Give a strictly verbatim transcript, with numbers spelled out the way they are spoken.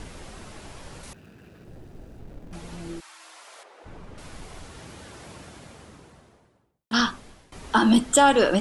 あ、あ、めっちゃある。